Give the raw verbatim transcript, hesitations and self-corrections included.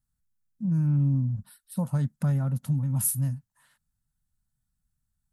うん、そらいっぱいあると思いますね。